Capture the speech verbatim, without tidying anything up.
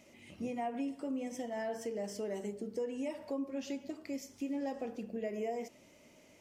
Y en abril comienzan a darse las horas de tutorías con proyectos que tienen la particularidad de